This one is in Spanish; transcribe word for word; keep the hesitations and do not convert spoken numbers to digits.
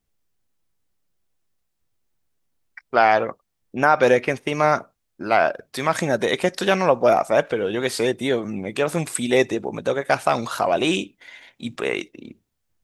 Claro. Nada, pero es que encima, la... tú imagínate, es que esto ya no lo puedes hacer, pero yo qué sé, tío, me quiero hacer un filete, pues me tengo que cazar un jabalí y, pues,